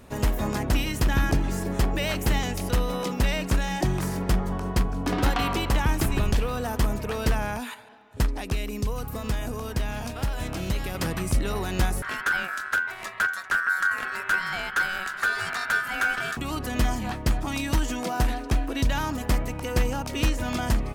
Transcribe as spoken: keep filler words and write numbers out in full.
From a distance, make sense, so make sense. Body be dancing, controller, controller. I get in both for my holder. Make your body slow and I do tonight, unusual. Put it down, make I take away your peace of mind.